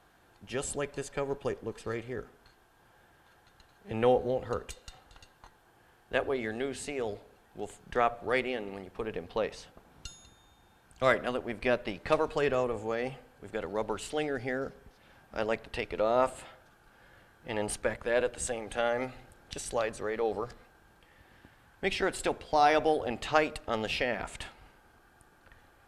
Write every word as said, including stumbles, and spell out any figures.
just like this cover plate looks right here. And no, it won't hurt. That way your new seal will drop right in when you put it in place. All right, now that we've got the cover plate out of the way, we've got a rubber slinger here. I like to take it off and inspect that at the same time. Just slides right over. Make sure it's still pliable and tight on the shaft.